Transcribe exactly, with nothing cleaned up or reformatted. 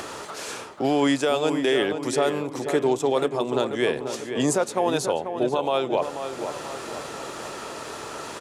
우 의장은 내일 부산 국회 도서관을 방문한 뒤에 인사 차원에서 봉하마을과